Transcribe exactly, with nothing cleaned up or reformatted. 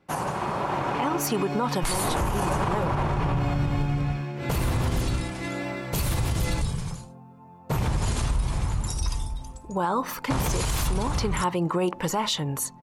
Else he would not have mentioned these alone. Wealth consists not in having great possessions,